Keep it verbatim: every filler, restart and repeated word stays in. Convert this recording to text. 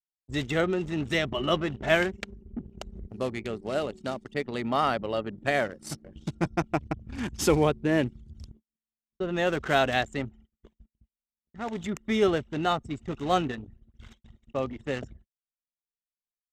the Germans in their beloved Paris? And Bogey goes, well, it's not particularly my beloved Paris. So what then? So then the other crowd asked him, how would you feel if the Nazis took London? Bogey says,